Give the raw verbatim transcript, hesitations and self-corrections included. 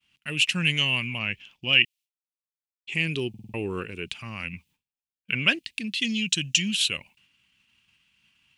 I was turning on my light candle hour at a time, and meant to continue to do so.